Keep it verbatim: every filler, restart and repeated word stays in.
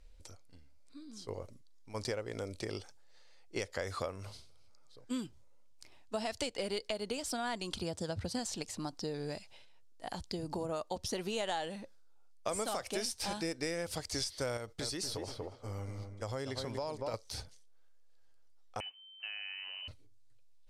Mm. Så monterar vi in en till eka i sjön. Så. Mm. Vad häftigt. Är det, är det det som är din kreativa process? Liksom att, du, att du går och observerar Ja, men saker? faktiskt. Ja. Det, det är faktiskt uh, precis, precis så. så. Um, jag har ju liksom, jag har ju liksom valt, valt att